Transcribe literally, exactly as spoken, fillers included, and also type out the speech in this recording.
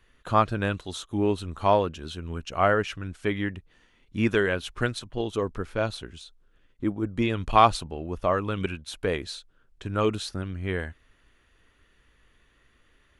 continental schools and colleges in which Irishmen figured either as principals or professors, it would be impossible with our limited space to notice them here.